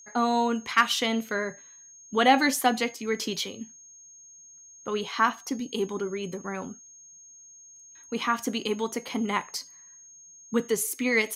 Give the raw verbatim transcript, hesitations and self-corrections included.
own passion for whatever subject you were teaching. But we have to be able to read the room. We have to be able to connect with the spirits